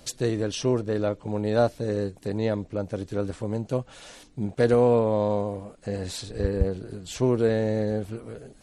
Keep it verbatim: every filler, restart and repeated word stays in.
este y del sur de la comunidad eh, tenían plan territorial de fomento, pero eh, el sur, eh,